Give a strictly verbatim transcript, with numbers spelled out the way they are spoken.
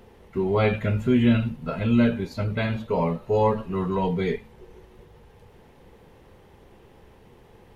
To avoid confusion, the inlet is sometimes called Port Ludlow Bay.